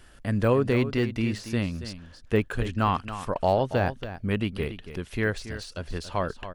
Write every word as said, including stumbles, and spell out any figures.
And though they did these things, they could not, for all that, mitigate the fierceness of his heart.